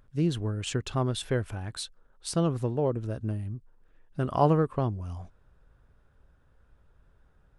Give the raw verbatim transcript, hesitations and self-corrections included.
These were Sir Thomas Fairfax, son of the lord of that name, and Oliver Cromwell.